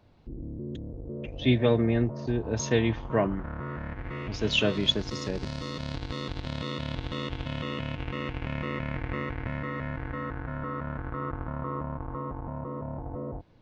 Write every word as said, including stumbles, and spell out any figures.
Possivelmente a série From. Não sei se já viste essa série.